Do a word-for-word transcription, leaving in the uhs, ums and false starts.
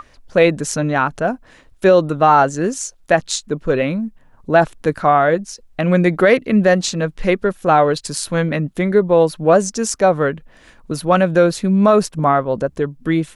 played the sonata, filled the vases, fetched the pudding, left the cards, and when the great invention of paper flowers to swim in finger bowls was discovered, was one of those who most marveled at their brief